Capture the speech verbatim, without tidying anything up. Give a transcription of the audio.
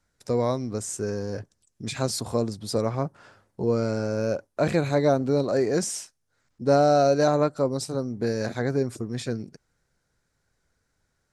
طبعا، بس آه، مش حاسه خالص بصراحة. واخر حاجة عندنا الاي اس، ده ليه علاقة مثلا بحاجات الانفورميشن.